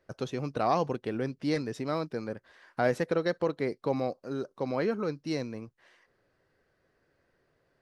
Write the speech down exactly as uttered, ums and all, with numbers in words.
esto sí es un trabajo porque él lo entiende, sí me van a entender. A veces creo que es porque como, l- como ellos lo entienden,